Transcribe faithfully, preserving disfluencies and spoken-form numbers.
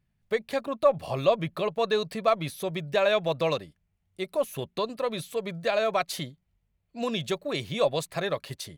ଅପେକ୍ଷାକୃତ ଭଲ ବିକଳ୍ପ ଦେଉଥିବା ବିଶ୍ୱବିଦ୍ୟାଳୟ ବଦଳରେ ଏକ ସ୍ୱତନ୍ତ୍ର ବିଶ୍ୱବିଦ୍ୟାଳୟ ବାଛି ମୁଁ ନିଜକୁ ଏହି ଅବସ୍ଥାରେ ରଖିଛି।